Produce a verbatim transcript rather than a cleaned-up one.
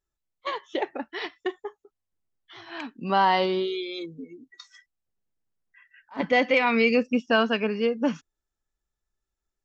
Mas até tenho amigos que são, você acredita?